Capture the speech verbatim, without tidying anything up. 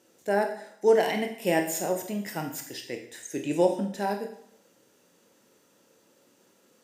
wurde eine Kerze auf den Kranz gesteckt für die Wochentage